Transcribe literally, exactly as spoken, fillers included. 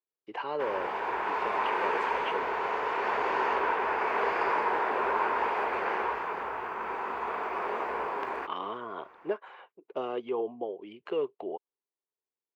其他的一种主要的财政。啊，那呃有某一个国